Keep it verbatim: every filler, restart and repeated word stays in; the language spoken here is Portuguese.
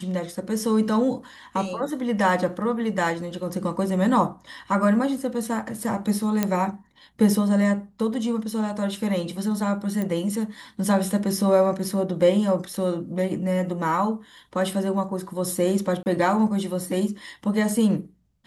intimidade com essa pessoa. Então, a Sim. possibilidade, a probabilidade, né, de acontecer alguma coisa é menor. Agora, imagine se a pessoa, se a pessoa levar pessoas aleatórias, todo dia uma pessoa aleatória diferente. Você não sabe a procedência, não sabe se a pessoa é uma pessoa do bem ou uma pessoa, bem, né, do mal, pode fazer alguma coisa com vocês, pode pegar alguma coisa de vocês, porque assim.